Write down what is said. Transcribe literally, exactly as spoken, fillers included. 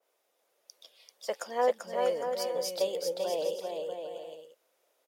The cloud moves in a stately way.